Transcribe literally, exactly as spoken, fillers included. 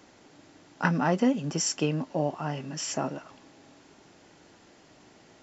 I'm either in this game or I'm a seller